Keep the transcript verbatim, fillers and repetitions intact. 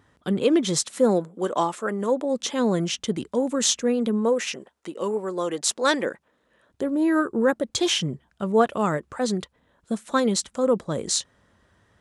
An Imagist film would offer a noble challenge to the overstrained emotion, the overloaded splendor, the mere repetition of what are at present the finest photoplays.